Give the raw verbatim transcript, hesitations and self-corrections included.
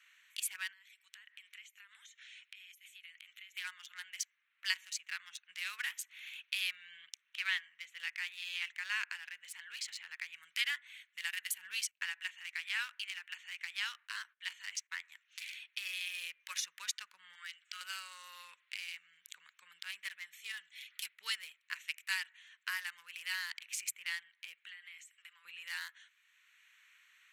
y se van a ejecutar en tres tramos, eh, es decir, en, en tres, digamos, grandes plazos y tramos de obras eh, que van desde la calle Alcalá a la red de San Luis, o sea, a la calle Montera, de la red de San Luis a la Plaza de Callao y de la Plaza de Callao a Plaza de España. Eh, por supuesto, como en todo... Eh, como, como en toda intervención que puede afectar a la movilidad, existirán eh, planes de movilidad